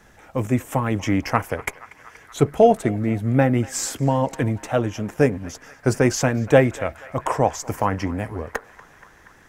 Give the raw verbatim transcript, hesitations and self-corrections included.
of the five G traffic, supporting these many smart and intelligent things as they send data across the five G network.